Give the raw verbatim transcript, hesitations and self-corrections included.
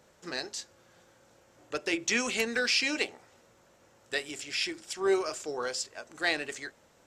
but they do hinder shooting. That if you shoot through a forest, granted, if you're